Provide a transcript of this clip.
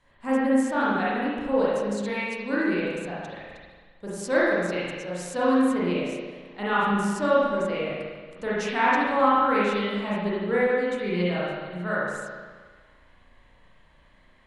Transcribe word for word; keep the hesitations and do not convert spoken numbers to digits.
has been sung by many poets in strains worthy of the subject, but circumstances are so insidious and often so prosaic that their tragical operation has been rarely treated of in verse.